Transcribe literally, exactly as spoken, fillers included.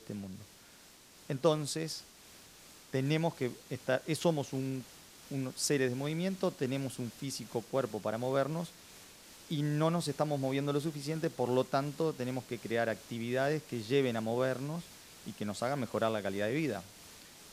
este mundo. Entonces, tenemos que estar, somos un, un seres de movimiento, tenemos un físico cuerpo para movernos y no nos estamos moviendo lo suficiente, por lo tanto tenemos que crear actividades que lleven a movernos y que nos hagan mejorar la calidad de vida.